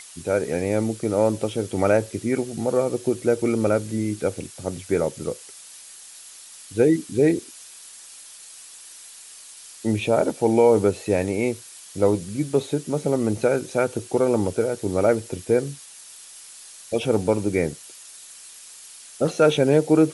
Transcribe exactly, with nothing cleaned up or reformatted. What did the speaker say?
انت عارف يعني هي ممكن اه انتشرت وملاعب كتير، ومرة واحدة كل- تلاقي كل الملاعب دي اتقفلت، محدش بيلعب دلوقتي. زي زي مش عارف والله، بس يعني ايه، لو جيت بصيت مثلا من ساعة ساعة الكرة لما طلعت والملاعب الترتان انتشرت برضه جامد، بس عشان هي كرة